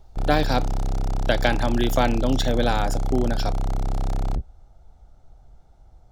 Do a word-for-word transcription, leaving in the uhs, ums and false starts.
ได้ครับแต่การทำรีฟันต้องใช้เวลาสักครู่นะครับ